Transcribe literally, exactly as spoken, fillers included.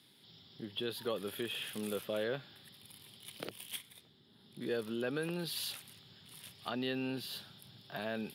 We've just got the fish from the fire. We have lemons, onions and